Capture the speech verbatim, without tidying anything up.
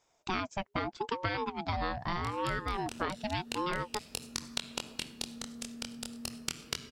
Gerçekten. Çünkü ben de bir dönem e, rüyalarımı takip ettim. Yani